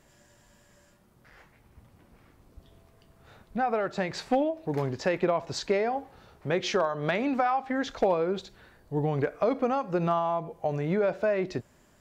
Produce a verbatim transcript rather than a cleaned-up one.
Now that our tank's full, we're going to take it off the scale. Make sure our main valve here is closed. We're going to open up the knob on the U F A to